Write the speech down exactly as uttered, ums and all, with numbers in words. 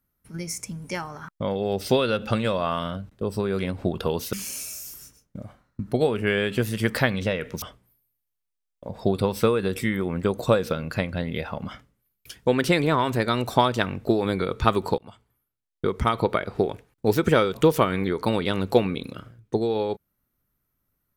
list 停掉了。哦，我所有的朋友啊都说有点虎头蛇，不过我觉得就是去看一下也不错。虎头蛇尾的剧，我们就快转看一看也好嘛。我们前几天好像才刚夸奖过那个 Pavco 嘛，有 Pavco 百货，我是不晓得有多少人有跟我一样的共鸣啊。不过